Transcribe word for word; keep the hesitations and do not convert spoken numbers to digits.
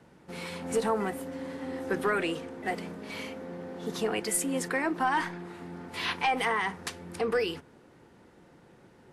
He's at home with, with Brody, but he can't wait to see his grandpa. And, uh, and Bree.